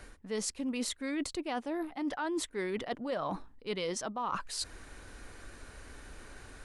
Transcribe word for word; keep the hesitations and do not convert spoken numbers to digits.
This can be screwed together and unscrewed at will. It is a box.